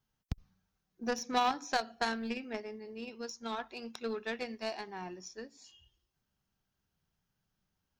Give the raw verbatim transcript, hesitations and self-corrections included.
The small subfamily Melininae was not included in their analysis.